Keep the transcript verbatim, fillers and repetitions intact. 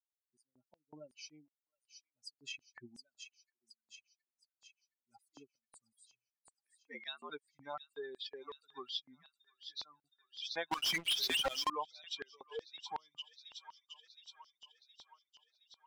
זה יכול לגרום לאנשים לעשות איזושהי פעולה, להפעיל אותם בצורה מסוימת. הגענו לפינת שאלות הגולשים, יש לנו שני גולשים ששאלו לא מעט שאלות, אדי כהן